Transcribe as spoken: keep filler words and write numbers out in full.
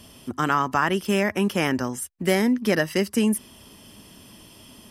on all body care and candles. Then get a fifteen